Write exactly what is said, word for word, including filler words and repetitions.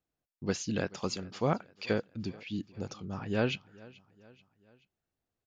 Voici la troisième fois que, depuis notre mariage